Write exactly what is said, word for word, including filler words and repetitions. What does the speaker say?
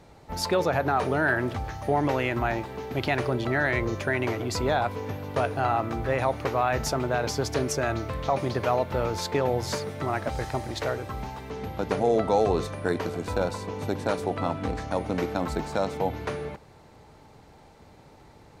Skills I had not learned formally in my mechanical engineering training at U C F, but um, they helped provide some of that assistance and helped me develop those skills when I got the company started. But the whole goal is to create the success, successful companies, help them become successful,